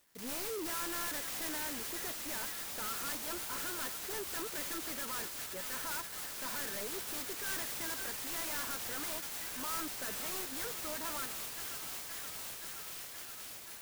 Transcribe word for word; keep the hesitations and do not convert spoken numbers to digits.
रेल्यानारक्षणलिपिकस्य साहाय्यम् अहम् अत्यन्तं प्रशंसितवान्, यतः सः रैल् चीटिकारक्षणप्रक्रियायाः क्रमे मां सधैर्यं सोढवान्।